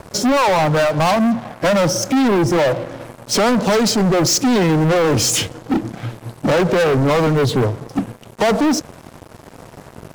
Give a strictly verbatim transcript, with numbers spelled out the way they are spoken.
snow on that mountain and a ski resort. It's the only place you can go skiing in the Middle East. Right there in northern Israel. But this